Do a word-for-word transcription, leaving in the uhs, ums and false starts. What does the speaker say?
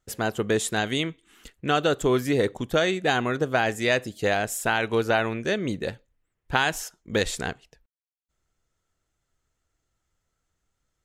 قسمت رو بشنویم نادا توضیح کوتاهی در مورد وضعیتی که از سر گذرونده میده. پس بشنوید.